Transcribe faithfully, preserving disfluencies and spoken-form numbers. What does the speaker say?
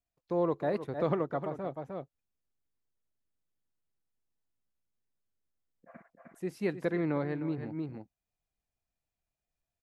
todo lo que ha hecho, todo lo que ha pasado. Sí, sí, el término es el mismo.